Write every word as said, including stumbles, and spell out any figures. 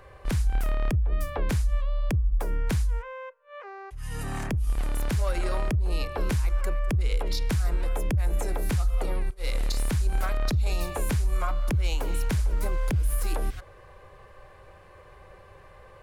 Spoil me like a bitch. I'm expensive, fucking rich. See my chains, see my blings, put them pussy.